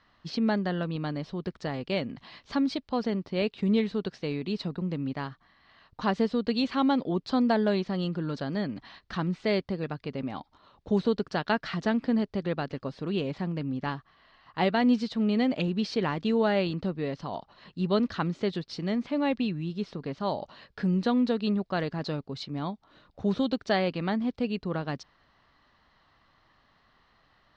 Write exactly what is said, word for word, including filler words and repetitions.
이십만 달러 미만의 소득자에겐 삼십 퍼센트의 균일 소득세율이 적용됩니다. 과세소득이 사만 오천 달러 이상인 근로자는 감세 혜택을 받게 되며 고소득자가 가장 큰 혜택을 받을 것으로 예상됩니다. 알바니지 총리는 에이비씨 라디오와의 인터뷰에서 이번 감세 조치는 생활비 위기 속에서 긍정적인 효과를 가져올 것이며 고소득자에게만 혜택이 돌아가지